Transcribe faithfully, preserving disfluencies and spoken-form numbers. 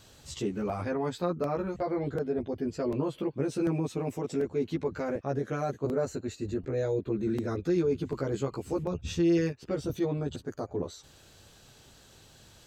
cei de la Hermannstadt, dar avem încredere în potențialul nostru. Vrem să ne măsurăm forțele cu o echipă care a declarat că vrea să câștige play-out-ul din Liga unu, o echipă care joacă fotbal și sper să fie un meci spectaculos.